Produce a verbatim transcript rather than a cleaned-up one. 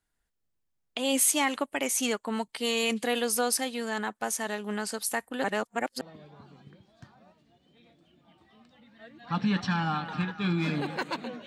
Eh, sí, algo parecido, como que entre los dos ayudan a pasar algunos obstáculos. para- काफी अच्छा खेलते हुए